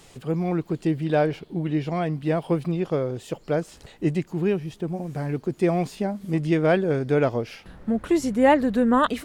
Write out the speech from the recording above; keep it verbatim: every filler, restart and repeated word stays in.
Vraiment le côté village où les gens aiment bien revenir euh, sur place et découvrir justement ben, le côté ancien, médiéval euh, de La Roche. Mon cluse idéal de demain, il